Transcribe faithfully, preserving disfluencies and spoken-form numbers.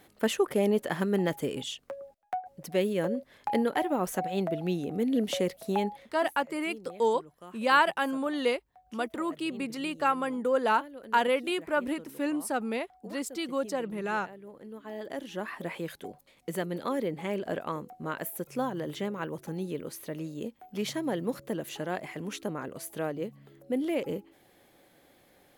فشو كانت أهم النتائج؟ تبين إنه أربعة وسبعين بالمية من المشاركين कर अतिरिक्त ओ यार अनमूल्य मटरू की बिजली का मंडोला आ रेडी प्रभृत फिल्म सब में दृष्टिगोचर भेला إنه على الأرجح رح يخطوا. إذا منقارن هاي الأرقام مع استطلاع للجامعة الوطنية الأسترالية اللي شمل مختلف شرائح المجتمع الأسترالي منلاقي